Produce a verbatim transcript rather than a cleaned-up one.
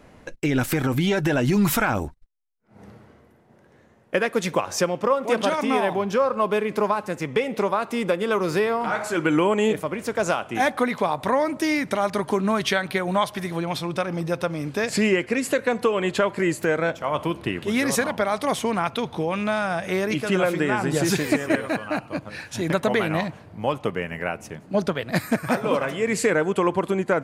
e la ferrovia della Jungfrau. Ed eccoci qua, siamo pronti Buongiorno. a partire. Buongiorno, ben ritrovati, anzi ben trovati Daniele Roseo, Axel Belloni e Fabrizio Casati. Eccoli qua, pronti. Tra l'altro con noi c'è anche un ospite che vogliamo salutare immediatamente. Sì, è Christer Cantoni. Ciao Christer. Ciao a tutti. Che Buongiorno. ieri sera peraltro ha suonato con Erika della Finlandia. Sì, sì, sì, è vero, suonato. Sì, è andata Come bene? No? Molto bene, grazie. Molto bene. Allora, ieri sera hai avuto l'opportunità